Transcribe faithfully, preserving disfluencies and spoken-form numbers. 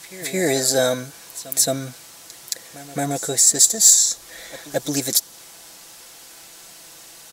Here is um, some Myrmecocystis. I believe it's